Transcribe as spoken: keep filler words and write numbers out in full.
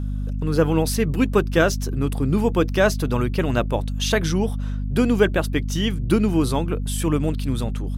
Nous avons lancé Brut Podcast, notre nouveau podcast dans lequel on apporte chaque jour de nouvelles perspectives, de nouveaux angles sur le monde qui nous entoure.